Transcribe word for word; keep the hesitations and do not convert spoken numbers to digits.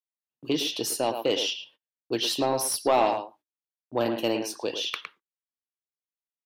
Wish to sell fish, which smells swell when getting squished.